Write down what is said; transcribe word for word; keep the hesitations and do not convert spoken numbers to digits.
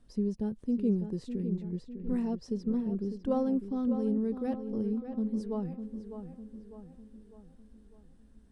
Perhaps he was not thinking of the strangers. Perhaps his mind was dwelling fondly and regretfully on his wife.